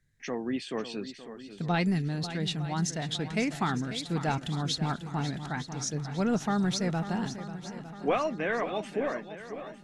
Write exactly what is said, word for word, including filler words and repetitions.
resources. The Biden administration wants to actually pay farmers to adopt more smart climate practices. What do the farmers say about that? Well, they're all for it.